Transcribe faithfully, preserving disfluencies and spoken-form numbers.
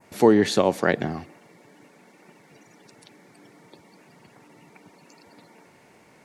for yourself right now.